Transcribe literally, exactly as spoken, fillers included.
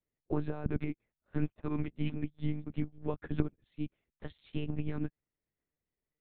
ꯑꯣꯖꯥꯗꯨꯒꯤ ꯍꯟꯊꯕ ꯃꯤꯠꯌꯦꯡꯅ ꯌꯦꯡꯕꯒꯤ ꯋꯥꯈꯜꯂꯣꯟ ꯑꯁꯤ ꯇꯁꯦꯡꯅ ꯌꯥꯝꯅ